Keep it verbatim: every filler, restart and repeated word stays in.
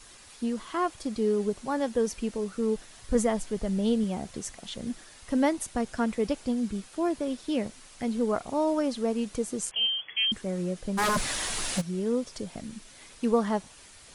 you have to do with one of those people who, possessed with a mania of discussion, commence by contradicting before they hear, and who are always ready to sustain contrary opinion and yield to him. You will have